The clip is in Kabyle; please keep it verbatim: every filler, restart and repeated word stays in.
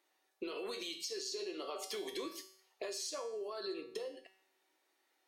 neɣ wid yettazzalen ɣef tugdut, ass-a uɣalen ddan